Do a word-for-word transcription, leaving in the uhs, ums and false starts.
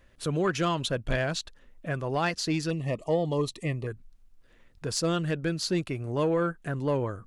Some more joms had passed, and the light season had almost ended. The sun had been sinking lower and lower.